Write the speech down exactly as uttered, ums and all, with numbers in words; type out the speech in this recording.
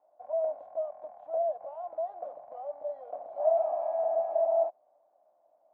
Won't stop the trip. I'm in the front of the trip.